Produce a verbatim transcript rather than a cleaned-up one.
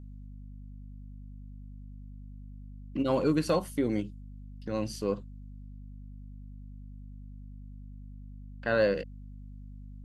Não, eu vi só o filme que lançou. Cara,